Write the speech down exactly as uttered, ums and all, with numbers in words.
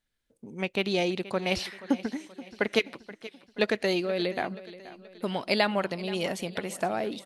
me quería ir con él, porque lo que te digo, él era como el amor de mi vida, siempre estaba ahí.